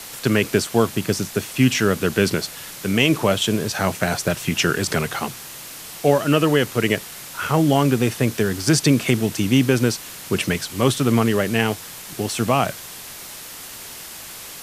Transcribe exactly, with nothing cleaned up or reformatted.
to make this work because it's the future of their business. The main question is how fast that future is going to come. Or another way of putting it, how long do they think their existing cable T V business, which makes most of the money right now, will survive?